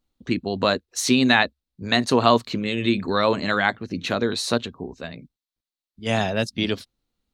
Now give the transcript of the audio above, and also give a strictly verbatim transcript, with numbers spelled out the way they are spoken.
people, but seeing that mental health community grow and interact with each other is such a cool thing. Yeah, that's beautiful.